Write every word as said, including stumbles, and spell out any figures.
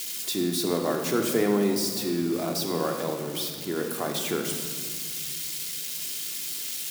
to some of our church families, to uh, some of our elders here at Christ Church.